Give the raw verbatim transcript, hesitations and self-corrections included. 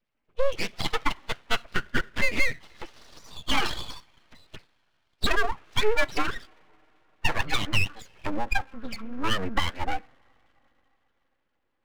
I woke up and was really bad at it.